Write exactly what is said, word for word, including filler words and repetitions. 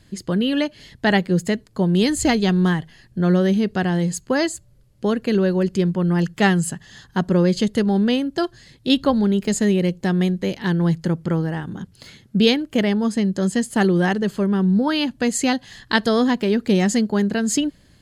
disponible para que usted comience a llamar. No lo deje para después, porque luego el tiempo no alcanza. Aproveche este momento y comuníquese directamente a nuestro programa. Bien, queremos entonces saludar de forma muy especial a todos aquellos que ya se encuentran sin